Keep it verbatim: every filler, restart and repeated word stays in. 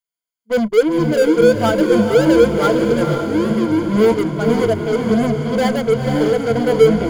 என் வேலைகளில் பாடுகள் வேலையை பாடுகிறது. மேலும் பணியிடத்தை இன்னும் சீராக வைத்துக் கொள்ள தொடங்க வேண்டும்.